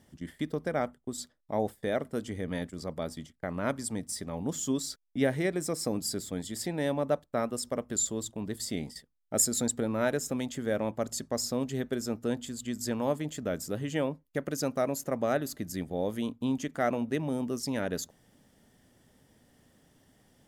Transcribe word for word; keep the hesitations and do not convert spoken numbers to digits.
de fitoterápicos, a oferta de remédios à base de cannabis medicinal no SUS e a realização de sessões de cinema adaptadas para pessoas com deficiência. As sessões plenárias também tiveram a participação de representantes de dezenove entidades da região, que apresentaram os trabalhos que desenvolvem e indicaram demandas em áreas